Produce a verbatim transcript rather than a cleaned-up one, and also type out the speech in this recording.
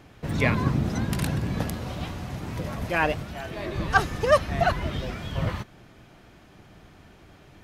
Yeah. Got it.